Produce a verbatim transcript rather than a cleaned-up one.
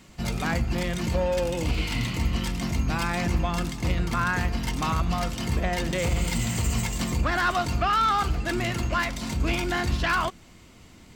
The lightning bolt nine months in my mama's belly. When I was born, the midwife screamed and shouted.